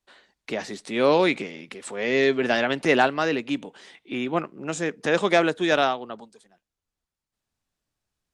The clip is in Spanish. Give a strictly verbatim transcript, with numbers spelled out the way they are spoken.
que asistió y que, que fue verdaderamente el alma del equipo. Y bueno, no sé, te dejo que hables tú y ahora hago un apunte final.